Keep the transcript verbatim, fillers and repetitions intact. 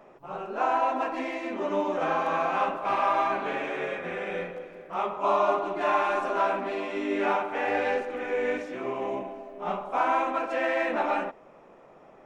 Malamati murura amfaneve, am portuguese l'armia fes crucium, am farmacena